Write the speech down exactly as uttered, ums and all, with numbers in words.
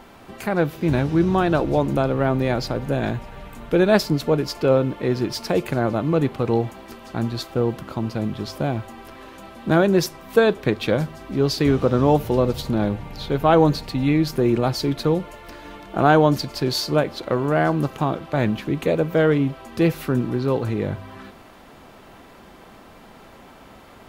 kind of, you know, we might not want that around the outside there. But in essence what it's done is it's taken out that muddy puddle and just filled the content just there. Now in this third picture you'll see we've got an awful lot of snow. So if I wanted to use the lasso tool and I wanted to select around the park bench, we get a very different result here.